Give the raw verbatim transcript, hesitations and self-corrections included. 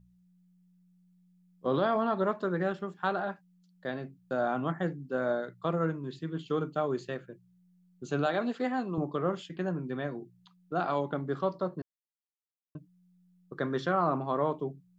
والله وانا جربت قبل كده اشوف حلقه كانت آه، عن واحد آه، قرر انه يسيب الشغل بتاعه ويسافر. بس اللي عجبني فيها انه ما قررش كده من دماغه، لا هو كان بيخطط وكان بيشتغل على مهاراته.